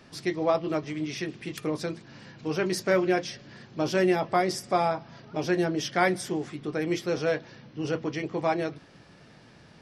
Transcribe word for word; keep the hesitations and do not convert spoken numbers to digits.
Polskiego Ładu na dziewięćdziesiąt pięć procent możemy spełniać marzenia państwa, marzenia mieszkańców i tutaj myślę, że duże podziękowania